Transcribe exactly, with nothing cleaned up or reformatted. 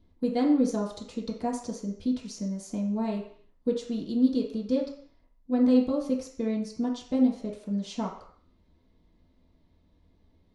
We then resolved to treat Augustus and Peterson the same way, which we immediately did, when they both experienced much benefit from the shock.